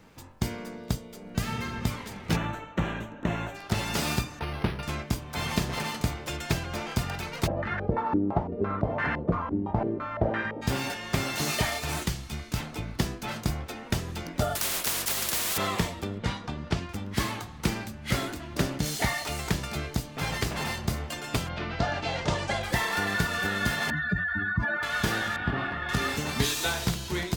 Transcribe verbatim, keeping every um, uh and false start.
Midnight green,